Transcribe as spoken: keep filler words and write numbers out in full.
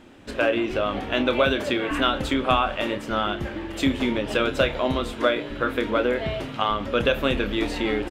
Patties, um, and the weather too. It's not too hot and it's not too humid, so it's like almost right, perfect weather. Um, but definitely the views here.